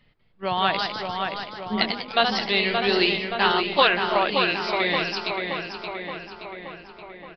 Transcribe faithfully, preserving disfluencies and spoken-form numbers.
Right, right, right, right. And it must have been a really um, quite a frightening experience.